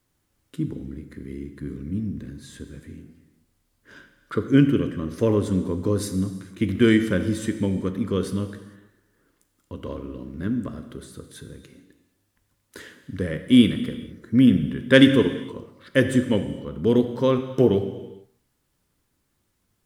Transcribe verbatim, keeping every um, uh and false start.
Kibomlik végül minden szövevény. Csak öntudatlan falazunk a gaznak, kik dőjfel hisszük magunkat igaznak, a dallam nem változtat szövegén. De énekelünk, mind teli torokkal, s edzük magunkat borokkal, porok.